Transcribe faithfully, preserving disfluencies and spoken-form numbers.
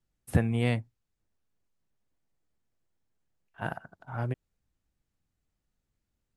مستنياه. ه- هعمل